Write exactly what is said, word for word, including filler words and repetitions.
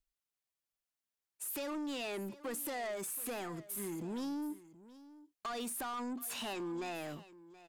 少年不识小子咪，爱上前了。